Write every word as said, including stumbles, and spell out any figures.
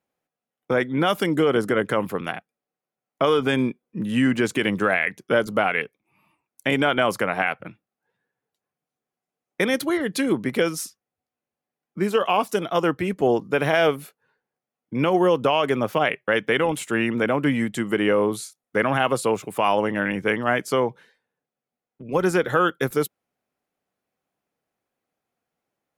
Like, nothing good is going to come from that. Other than you just getting dragged. That's about it. Ain't nothing else going to happen. And it's weird, too, because these are often other people that have no real dog in the fight, right? They don't stream. They don't do YouTube videos. They don't have a social following or anything, right? So what does it hurt if this